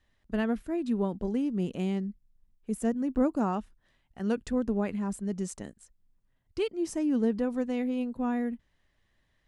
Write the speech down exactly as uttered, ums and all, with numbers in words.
But I'm afraid you won't believe me, and—" He suddenly broke off and looked toward the White House in the distance. "Didn't you say you lived over there?" he inquired.